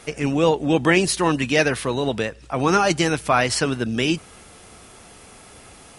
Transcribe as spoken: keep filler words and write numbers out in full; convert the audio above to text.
and we'll we'll brainstorm together for a little bit. I want to identify some of the major